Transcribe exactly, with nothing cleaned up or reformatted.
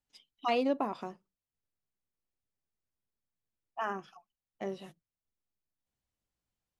ใช้หรือเปล่าคะอ่าค่ะเออใช่